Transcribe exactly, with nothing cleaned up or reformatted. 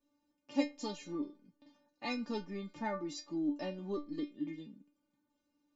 Cactus Road, Anchor Green Primary School and Woodleigh Link.